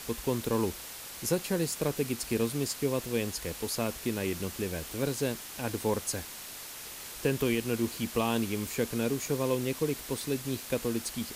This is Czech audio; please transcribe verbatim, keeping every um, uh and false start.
pod kontrolu. Začali strategicky rozmisťovat vojenské posádky na jednotlivé tvrze a dvorce. Tento jednoduchý plán jim však narušovalo několik posledních katolických